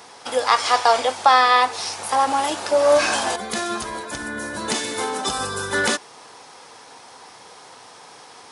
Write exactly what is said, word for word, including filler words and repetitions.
Idul Adha tahun depan. Assalamualaikum.